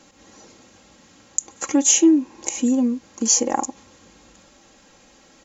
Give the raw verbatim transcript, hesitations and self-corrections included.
включи фильм и сериал